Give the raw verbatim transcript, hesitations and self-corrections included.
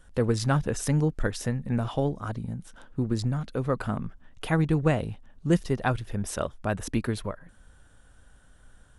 There was not a single person in the whole audience who was not overcome, carried away, lifted out of himself by the speaker's words.